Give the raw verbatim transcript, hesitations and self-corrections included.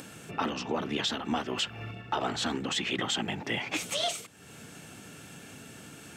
a los guardias armados avanzando sigilosamente. ¡Sí!